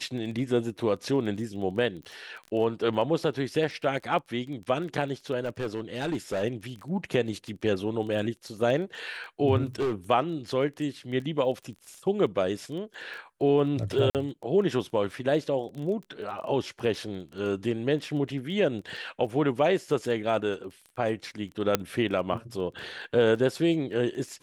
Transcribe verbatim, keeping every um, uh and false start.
in dieser Situation, in diesem Moment. Und äh, man muss natürlich sehr stark abwägen, wann kann ich zu einer Person ehrlich sein, wie gut kenne ich die Person, um ehrlich zu sein, und mhm. äh, wann sollte ich mir lieber auf die Zunge beißen und ähm, Honig ums Maul, vielleicht auch Mut äh, aussprechen, äh, den Menschen motivieren, obwohl du weißt, dass er gerade falsch liegt oder einen Fehler macht. So. Äh, deswegen äh, ist